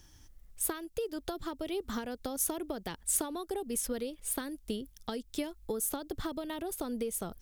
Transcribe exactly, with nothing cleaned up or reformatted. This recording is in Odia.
ଶାନ୍ତିଦୂତ ଭାବରେ ଭାରତ ସର୍ବଦା ସମଗ୍ର ବିଶ୍ୱରେ ଶାନ୍ତି, ଐକ୍ୟ ଓ ସଦ୍ଭାବନାର ସନ୍ଦେଶ